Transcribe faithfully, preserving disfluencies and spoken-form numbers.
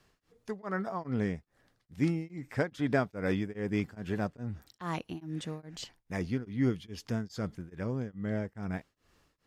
The one and only, the Country Dumpling. Are you there, the Country Dumpling? I am, George. Now, you know, you have just done something that only Americana